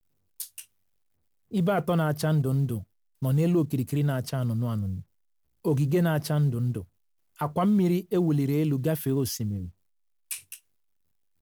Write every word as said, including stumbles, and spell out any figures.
Ibe atọ na-acha ndụ ndụ nọ n'elu okirikiri na-acha anụnụ anụnụ. Ogige na-acha ndụ ndụ. Akwa mmiri ewuliri elu gafee osimiri.